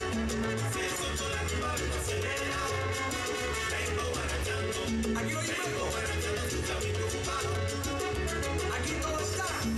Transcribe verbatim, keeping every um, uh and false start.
Aquí no hay